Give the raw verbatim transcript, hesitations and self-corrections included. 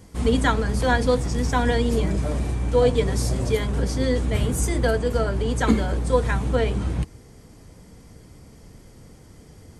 里长们虽然说只是上任一年多一点的时间，可是每一次的这个里长的座谈会，